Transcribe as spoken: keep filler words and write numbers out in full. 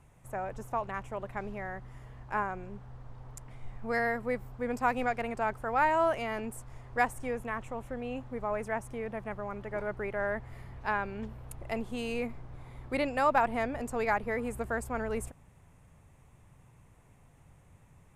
So it just felt natural to come here. Um, where we've, we've been talking about getting a dog for a while, and rescue is natural for me. We've always rescued. I've never wanted to go to a breeder. Um, and he, we didn't know about him until we got here. He's the first one released